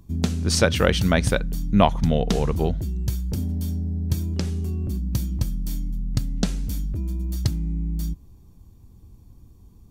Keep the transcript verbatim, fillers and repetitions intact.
The saturation makes that knock more audible.